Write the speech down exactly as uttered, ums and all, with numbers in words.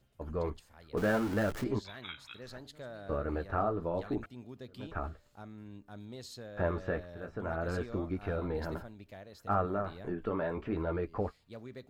Avgång. Og den lät sig inte. Före Metall var fort. Metall. Fem, sex resenärer stod i kö med henne. Alla utom en kvinna med kort